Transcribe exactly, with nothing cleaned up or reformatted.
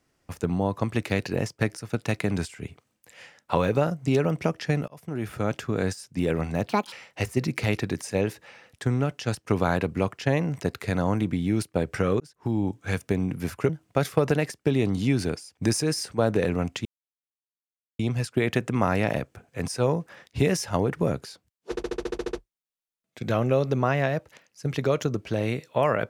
of the more complicated aspects of the tech industry. However, the Aeron blockchain, often referred to as the Aeron network, has dedicated itself to not just provide a blockchain that can only be used by pros who have been with crypto, but for the next billion users. This is why the Aeron team has created the Maya app. And so, here's how it works. To download the Maya app, simply go to the Play or App